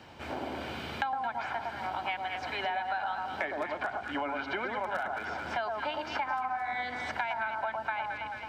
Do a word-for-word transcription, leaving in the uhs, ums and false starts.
Oh, much sensible. Okay, I'm going to screw that up. But, um, okay, let's practice. You want to just do it or you want to practice? So, Page Towers, Skyhawk one five